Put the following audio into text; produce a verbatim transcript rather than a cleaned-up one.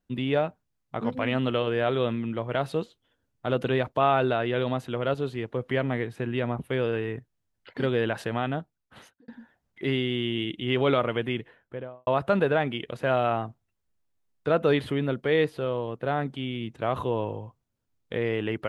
un día Ujú. acompañándolo de algo en los brazos, al otro día espalda y algo más en los brazos y después pierna, que es el día más feo de, creo que de la semana, y, y vuelvo a repetir, pero bastante tranqui, o sea, trato de ir subiendo el peso, tranqui, trabajo eh, la